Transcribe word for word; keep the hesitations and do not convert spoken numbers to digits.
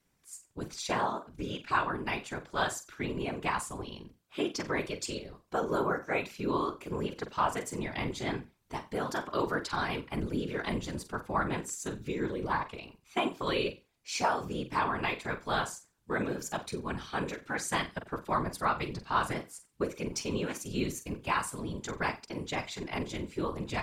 with Shell V-Power Nitro Plus Premium Gasoline. Hate to break it to you, but lower grade fuel can leave deposits in your engine that build up over time and leave your engine's performance severely lacking. Thankfully, Shell V-Power Nitro Plus removes up to one hundred percent of performance-robbing deposits with continuous use in gasoline direct injection engine fuel injection